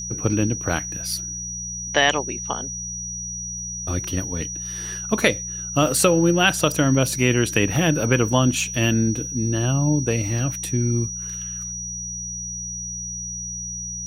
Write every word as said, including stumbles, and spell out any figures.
to put it into practice. That'll be fun. I can't wait. Okay, uh, so when we last left our investigators, they'd had a bit of lunch, and now they have to